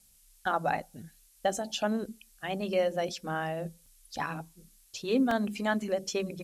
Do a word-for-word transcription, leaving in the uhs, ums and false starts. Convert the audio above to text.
arbeiten. Das hat schon einige, sag ich mal, ja, Themen, finanzielle Themen